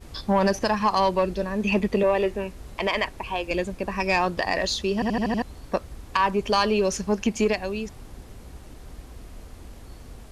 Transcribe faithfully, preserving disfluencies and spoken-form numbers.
هو انا الصراحه اه برضو انا عندي حته اللي هو لازم انا انا في حاجه لازم كده حاجه اقعد اقرش فيها. قعد يطلع لي وصفات كتيره قوي.